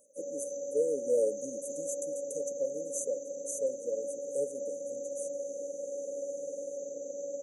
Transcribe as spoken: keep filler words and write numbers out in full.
It was very rare indeed for these two to touch upon any subject save those of everyday interest.